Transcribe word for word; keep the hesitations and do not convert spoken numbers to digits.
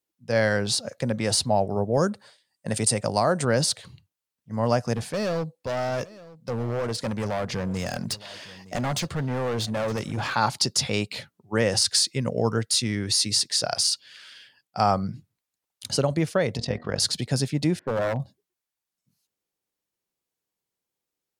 there's going to be a small reward. And if you take a large risk, you're more likely to fail, but the reward is going to be larger in the end. And entrepreneurs know that you have to take risks in order to see success. Um, so don't be afraid to take risks, because if you do fail,